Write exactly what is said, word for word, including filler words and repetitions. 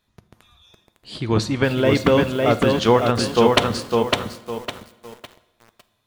He was even labeled as the Jordan Stopper.